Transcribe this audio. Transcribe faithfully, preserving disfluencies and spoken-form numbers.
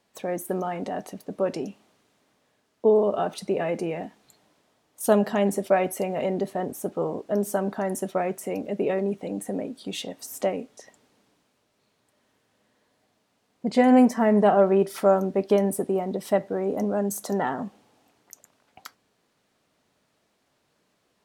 throws the mind out of the body. Or, after the idea, some kinds of writing are indefensible, and some kinds of writing are the only thing to make you shift state. The journaling time that I'll read from begins at the end of February and runs to now.